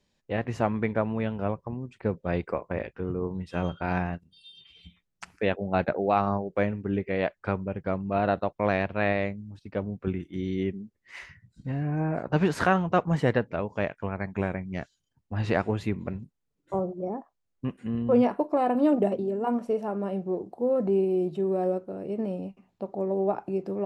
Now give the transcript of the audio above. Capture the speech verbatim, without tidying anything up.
Ya di samping kamu yang galak, kamu juga baik kok kayak dulu misalkan. Tapi aku nggak ada uang, aku pengen beli kayak gambar-gambar atau kelereng, mesti kamu beliin. Ya, tapi sekarang tak masih ada tahu kayak kelereng-kelerengnya. Masih aku simpen. Oh ya, punya Mm-mm. aku kelerengnya udah hilang sih sama ibuku dijual ke ini toko luwak gitu